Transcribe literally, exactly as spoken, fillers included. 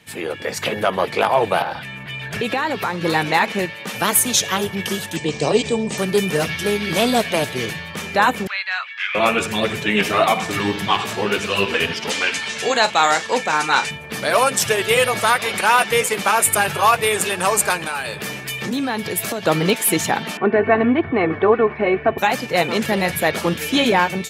Für das können wir mal glauben. Egal ob Angela Merkel. Was ist eigentlich die Bedeutung von dem Wörtchen Lellerbäppel? Darth Vader. Reales Marketing ist ein absolut machtvolles Werbeinstrument. Oder Barack Obama. Bei uns stellt jeder Tag gratis im Pass sein Drahtesel in Hausgang nahe. Niemand ist vor Dominik sicher. Unter seinem Nickname Dodo K verbreitet er im Internet seit rund vier Jahren